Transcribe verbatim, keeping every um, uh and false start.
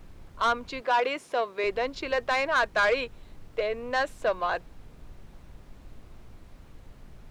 आमची गाडी संवेदनशीलतायेन हाताळ्ळी तेन्ना समाधान